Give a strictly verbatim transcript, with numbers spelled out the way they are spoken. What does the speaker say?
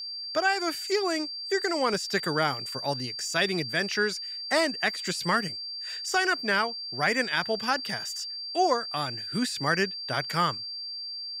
But I have a feeling you're going to want to stick around for all the exciting adventures and extra smarting. Sign up now right in Apple Podcasts or on who smarted dot com.